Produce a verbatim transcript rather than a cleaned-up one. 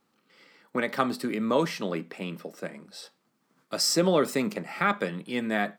When it comes to emotionally painful things, a similar thing can happen in that